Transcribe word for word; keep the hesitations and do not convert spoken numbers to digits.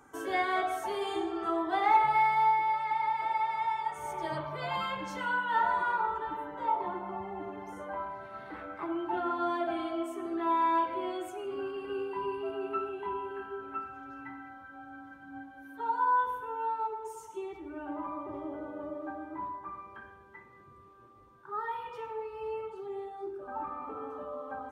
Sets in the west, a picture out of meadows and Gordon's magazine. Far from Skid Row, I dream we'll go.